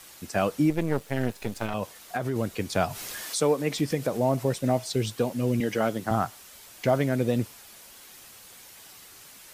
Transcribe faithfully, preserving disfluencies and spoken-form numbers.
can tell. Even your parents can tell. Everyone can tell. So what makes you think that law enforcement officers don't know when you're driving high? Driving under the